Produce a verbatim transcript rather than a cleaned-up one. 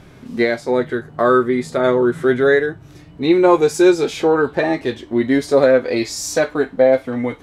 gas electric R V style refrigerator. And even though this is a shorter package, we do still have a separate bathroom with